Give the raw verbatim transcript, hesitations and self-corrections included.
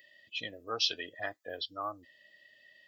University act as non